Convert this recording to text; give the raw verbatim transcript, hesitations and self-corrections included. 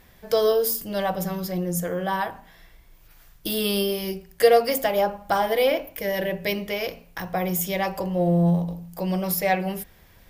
Todos nos la pasamos en el celular y creo que estaría padre que de repente apareciera como, como no sé, algún